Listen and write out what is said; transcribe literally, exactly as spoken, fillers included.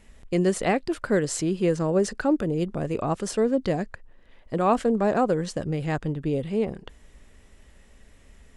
In this act of courtesy he is always accompanied by the officer of the deck, and often by others that may happen to be at hand.